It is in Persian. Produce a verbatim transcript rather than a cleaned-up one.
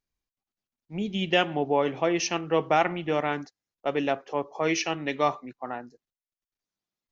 می دیدم موبایل هایشان را بر می دارند و به لپتاپ هایشان نگاه می کنند.